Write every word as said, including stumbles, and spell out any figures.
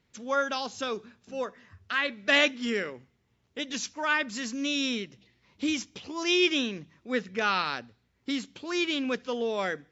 word also for I beg you. It describes his need. He's pleading with God. He's pleading with the Lord.